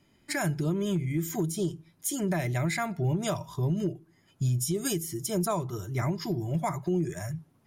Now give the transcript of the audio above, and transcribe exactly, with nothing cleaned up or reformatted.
站得名于附近近代梁山伯庙和墓以及为此建造的梁祝文化公园。